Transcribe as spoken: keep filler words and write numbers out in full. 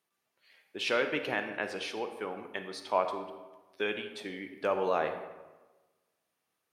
The show began as a short film and was titled thirty-two A A.